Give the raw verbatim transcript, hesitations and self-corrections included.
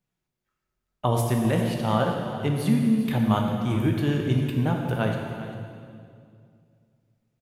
Aus dem Lechtal im Süden kann man die Hütte in knapp drei